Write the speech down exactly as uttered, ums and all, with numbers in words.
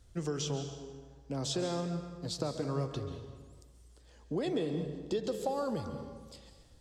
Universal. Now sit down and stop interrupting me. Women did the farming.